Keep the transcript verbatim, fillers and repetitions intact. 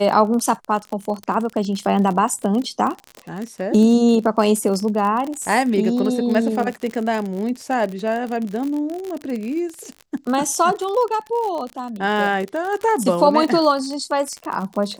algum sapato confortável, que a gente vai andar bastante, tá? Ah, sério? E para conhecer os lugares. Ai, amiga, e... quando você começa a falar que tem que andar muito, sabe? Já vai me dando uma preguiça. Mas só de um lugar pro outro, amiga. Ah, então tá bom, Se for né? muito longe, a gente vai de carro, pode